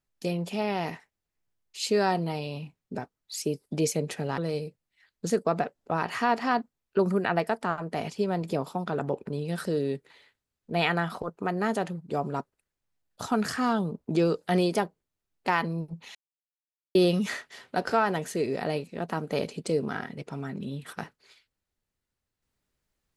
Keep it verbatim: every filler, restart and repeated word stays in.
เจนแค่เชื่อในแบบ decentralized เลยรู้สึกว่าแบบว่าถ้าถ้าลงทุนอะไรก็ตามแต่ที่มันเกี่ยวข้องกับระบบนี้ก็คือ ในอนาคตมันน่าจะถูกยอมรับค่อนข้างเยอะ อันนี้จากการเอง แล้วก็หนังสืออะไรก็ตามแต่ที่เจอมาในประมาณนี้ค่ะ